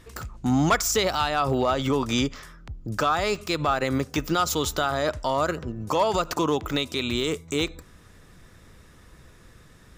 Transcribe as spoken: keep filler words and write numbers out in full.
मठ से आया हुआ योगी गाय के बारे में कितना सोचता है और गौवध को रोकने के लिए एक